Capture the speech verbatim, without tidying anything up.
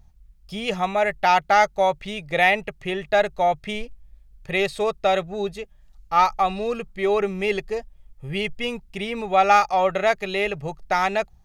की हमर Tata coffee grand filter coffee, फ़्रेशो तरबूज आ Amul pure milk whipping cream वला ऑर्डरक लेल भुगतानक